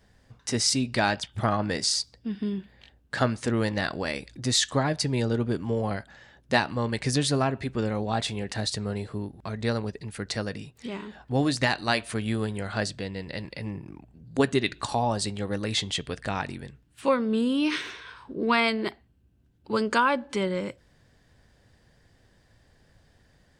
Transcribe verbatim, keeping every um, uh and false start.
to see God's promise mm-hmm. come through in that way. Describe to me a little bit more that moment, because there's a lot of people that are watching your testimony who are dealing with infertility. Yeah. What was that like for you and your husband, and, and, and what did it cause in your relationship with God even? For me, when when God did it,